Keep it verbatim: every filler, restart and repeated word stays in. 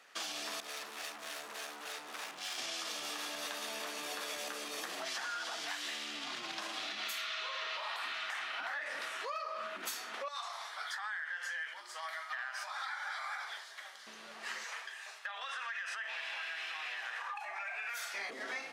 Can you hear me?